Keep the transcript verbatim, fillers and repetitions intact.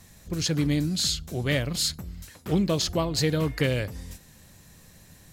procediments oberts, un dels quals era el que